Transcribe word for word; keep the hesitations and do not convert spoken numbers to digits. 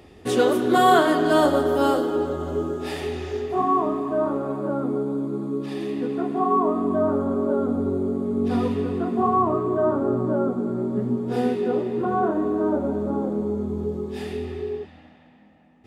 Of my lover.